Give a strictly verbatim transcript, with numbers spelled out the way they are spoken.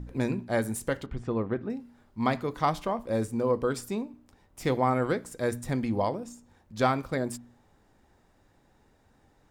as Inspector Priscilla Ridley, Michael Kostroff as Noah Burstein, Tijuana Ricks as Tembi Wallace, John Clarence